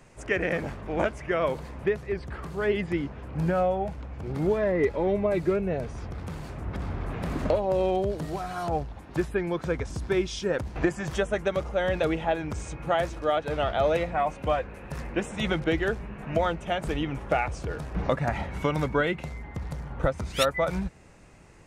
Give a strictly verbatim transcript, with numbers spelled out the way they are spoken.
Let's get in, let's go. This is crazy, no way, oh my goodness. Oh, wow. This thing looks like a spaceship. This is just like the McLaren that we had in the surprise garage in our L A house, but this is even bigger, more intense, and even faster. Okay, foot on the brake, press the start button.